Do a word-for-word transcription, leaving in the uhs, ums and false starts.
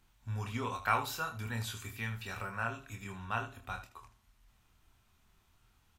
Murió a causa de una insuficiencia renal y de un mal hepático.